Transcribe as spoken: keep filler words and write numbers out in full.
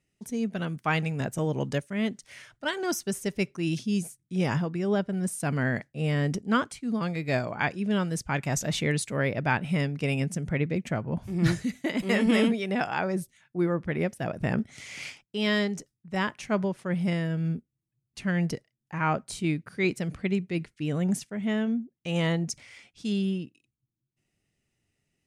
but I'm finding that's a little different. But I know specifically he's, yeah, he'll be eleven this summer. And not too long ago, I, even on this podcast, I shared a story about him getting in some pretty big trouble. Mm-hmm. and mm-hmm. then, you know, I was, we were pretty upset with him. And that trouble for him turned out to create some pretty big feelings for him. And he